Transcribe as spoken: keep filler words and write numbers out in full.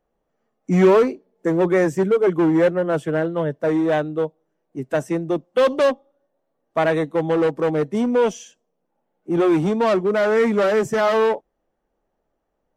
Y hoy tengo que decirlo que el gobierno nacional nos está ayudando y está haciendo todo para que, como lo prometimos y lo dijimos alguna vez y lo ha deseado